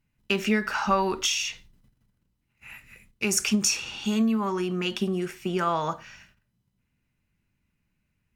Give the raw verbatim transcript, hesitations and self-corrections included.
if your coach is continually making you feel